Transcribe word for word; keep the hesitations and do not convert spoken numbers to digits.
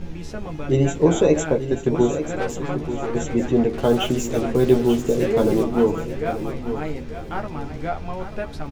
It is also expected to boost exports between the countries and further boost their economic growth.